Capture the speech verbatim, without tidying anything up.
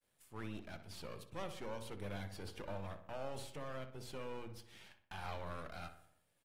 free episodes. Plus, you'll also get access to all our all-star episodes, our uh,